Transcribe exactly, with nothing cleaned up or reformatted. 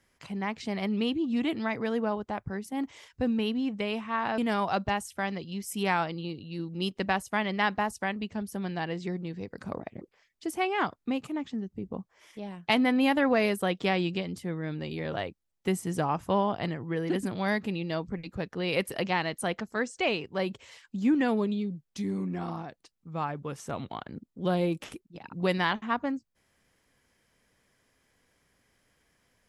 connection. And maybe you didn't write really well with that person, but maybe they have, you know, a best friend that you see out, and you you meet the best friend, and that best friend becomes someone that is your new favorite co-writer. Just hang out, make connections with people. Yeah. And then the other way is like, yeah, you get into a room that you're like, this is awful, and it really doesn't work, and you know pretty quickly. It's again, it's like a first date. Like, you know when you do not vibe with someone. Like, yeah, when that happens,